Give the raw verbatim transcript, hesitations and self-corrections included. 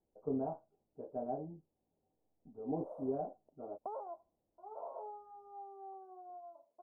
comarque catalane de Montsià dans la